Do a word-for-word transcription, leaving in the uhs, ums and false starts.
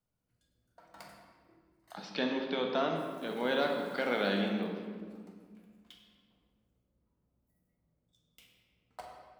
Azken urteotan, egoerak okerrera egin du.